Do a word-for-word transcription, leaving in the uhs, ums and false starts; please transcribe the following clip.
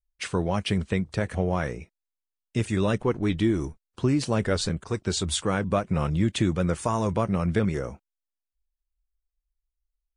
for watching Think Tech Hawaii. If you like what we do, please like us and click the subscribe button on YouTube and the follow button on Vimeo.